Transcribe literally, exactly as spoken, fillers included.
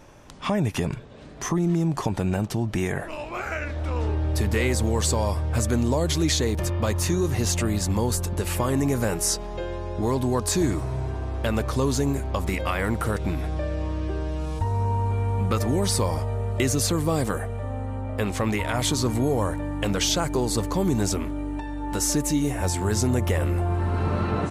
Heineken, premium continental beer. Today's Warsaw has been largely shaped by two of history's most defining events, World War Two and the closing of the Iron Curtain. But Warsaw is a survivor, and from the ashes of war and the shackles of communism, the city has risen again.